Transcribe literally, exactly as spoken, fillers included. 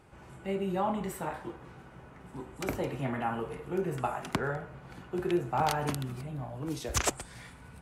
Baby, y'all need to stop. Let's take the camera down a little bit. Look at this body, girl. Look at this body. Hang on, let me show you.